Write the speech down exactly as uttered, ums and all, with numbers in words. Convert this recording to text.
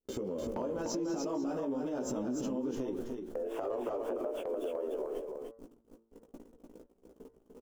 شما آقای مسیحی سلام، من امامی هستم. روز شما بخیر. سلام بر خدمت شما جناب.